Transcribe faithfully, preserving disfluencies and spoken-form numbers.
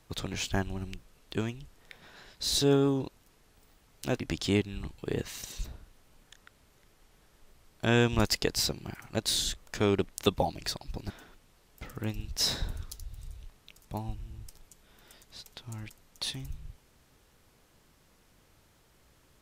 to understand what I'm doing. So let's begin with um let's get somewhere. Let's code up the bomb example now. Print bomb starting.